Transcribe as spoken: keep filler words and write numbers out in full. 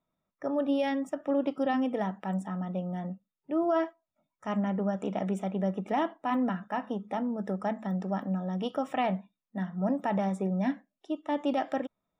Kemudian sepuluh dikurangi delapan sama dengan dua. Karena dua tidak bisa dibagi delapan, maka kita membutuhkan bantuan nol lagi, co-friend. Namun pada hasilnya kita tidak perlu